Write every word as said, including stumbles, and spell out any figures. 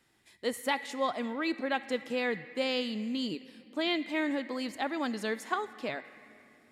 the sexual and reproductive care they need. Planned Parenthood believes everyone deserves health care.